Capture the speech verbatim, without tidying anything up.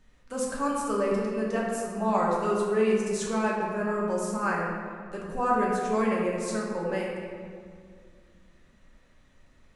Thus constellated in the depths of Mars, those rays describe the venerable sign that quadrants joining in a circle make.